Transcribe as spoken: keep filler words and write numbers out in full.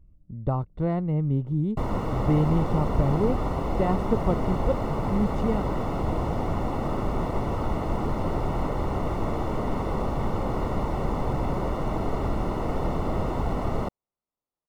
डाक्टरै ने मिगी देने शा पैह्लें टैस्ट पट्टी पर पूछेआ।